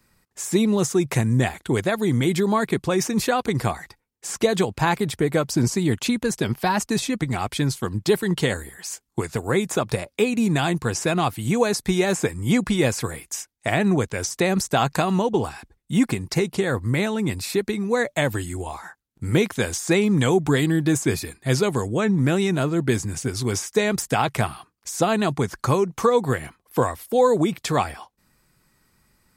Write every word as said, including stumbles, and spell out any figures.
Seamlessly connect with every major marketplace and shopping cart. Schedule package pickups and see your cheapest and fastest shipping options from different carriers. With rates up to eighty-nine percent off U S P S and U P S rates. And with the Stamps dot com mobile app, you can take care of mailing and shipping wherever you are. Make the same no-brainer decision as over one million other businesses with Stamps dot com. Sign up with code PROGRAM for a four-week trial.